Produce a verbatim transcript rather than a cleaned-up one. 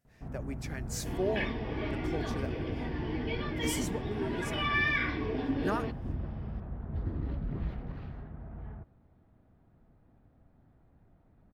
that we transform the culture that we're in. This is what we were designed to do. Not